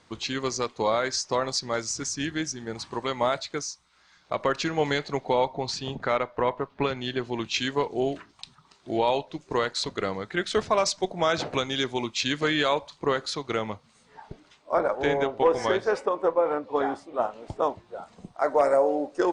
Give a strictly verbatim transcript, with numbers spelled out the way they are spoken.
evolutivas atuais tornam-se mais acessíveis e menos problemáticas a partir do momento no qual consiga encara a própria planilha evolutiva ou o autoproexograma. Eu queria que o senhor falasse um pouco mais de planilha evolutiva e autoproexograma. Olha, o, um pouco vocês mais. já estão trabalhando com isso lá, não estão? Agora, o que eu